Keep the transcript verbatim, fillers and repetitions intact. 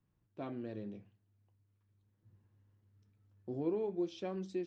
Tammerini. غروب الشمس